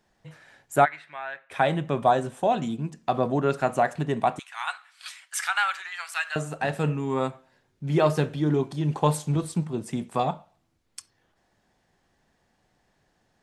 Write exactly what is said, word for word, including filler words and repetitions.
sage ich mal, keine Beweise vorliegend, aber wo du das gerade sagst mit dem Vatikan, es kann aber natürlich auch sein, dass es einfach nur wie aus der Biologie ein Kosten-Nutzen-Prinzip war.